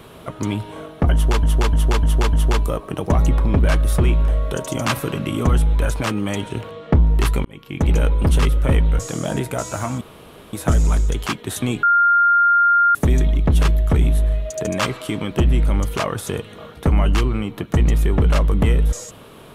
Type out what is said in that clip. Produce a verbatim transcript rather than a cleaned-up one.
For me, I just woke, just woke, just woke, just woke, just woke up in the walkie, put me back to sleep. thirteen hundred for the Dior's, but that's nothing major. This gonna make you get up and chase paper. The baddies got the homie, he's hype like they keep the sneak. Feel you can check the cleats. The next Cuban three D coming flower set. Till my jeweler need to pin it filled with all baguettes.